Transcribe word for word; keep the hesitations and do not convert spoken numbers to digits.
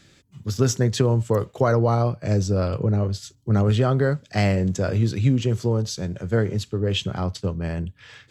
was listening to him for quite a while as uh, when I was when I was younger, and uh, he was a huge influence and a very inspirational alto man.